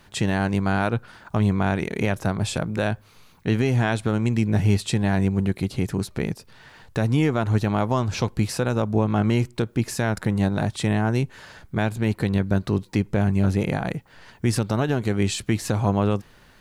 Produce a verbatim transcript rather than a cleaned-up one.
csinálni már, ami már értelmesebb, de egy vé há es-ben mindig nehéz csinálni mondjuk így hétszázhúsz pé-t. Tehát nyilván, hogyha már van sok pixeled, abból már még több pixelt könnyen lehet csinálni, mert még könnyebben tud tippelni az á i. Viszont a nagyon kevés pixel halmazod